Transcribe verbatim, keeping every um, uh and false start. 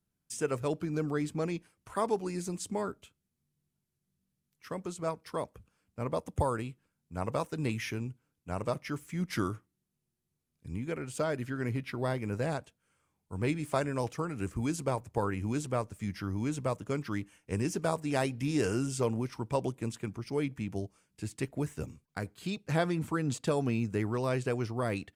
instead of helping them raise money probably isn't smart. Trump is about Trump, not about the party, not about the nation, not about your future. And you got to decide if you're going to hitch your wagon to that, or maybe find an alternative who is about the party, who is about the future, who is about the country, and is about the ideas on which Republicans can persuade people to stick with them. I keep having friends tell me they realized I was right